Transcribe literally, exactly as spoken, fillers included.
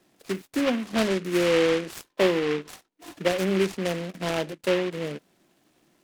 Fifty and hundred years old, the Englishman had told him.